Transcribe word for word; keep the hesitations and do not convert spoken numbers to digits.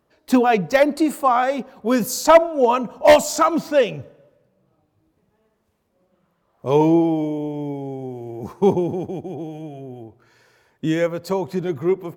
to identify with someone or something. Oh, you ever talked in a group of